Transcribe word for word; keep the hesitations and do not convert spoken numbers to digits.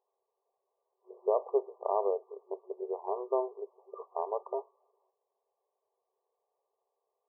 Psychiatrisches Arbeiten ist mit dieser Handlung mit Psychopharmaka